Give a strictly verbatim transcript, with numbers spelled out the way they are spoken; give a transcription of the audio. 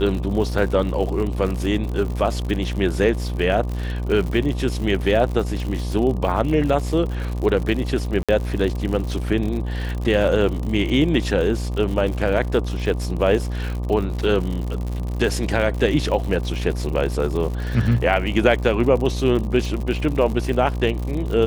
ähm, du musst halt dann auch irgendwann sehen, äh, was bin ich mir selbst wert? Äh, bin ich es mir wert, dass ich mich so behandeln lasse? Oder bin ich es mir wert, vielleicht jemanden zu finden, der äh, mir ähnlicher ist, äh, meinen Charakter zu schätzen weiß und ähm, dessen Charakter ich auch mehr zu schätzen weiß. Also, mhm. ja, wie gesagt, darüber musst du bestimmt auch ein bisschen nachdenken. Äh,